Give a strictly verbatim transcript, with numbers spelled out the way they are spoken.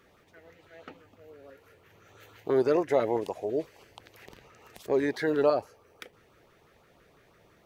I mean, that'll drive over the hole. Oh, you turned it off.